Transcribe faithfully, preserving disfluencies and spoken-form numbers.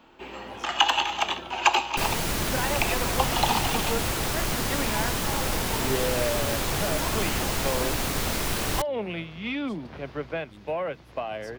Yeah, please, folks. Only you can prevent forest fires.